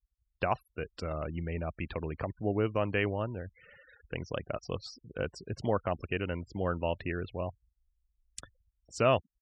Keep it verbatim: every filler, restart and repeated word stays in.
stuff that uh, you may not be totally comfortable with on day one, or things like that. So it's, it's it's more complicated and it's more involved here as well. So